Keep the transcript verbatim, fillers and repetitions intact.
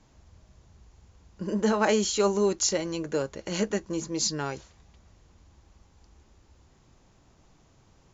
давай еще лучше анекдоты этот не смешной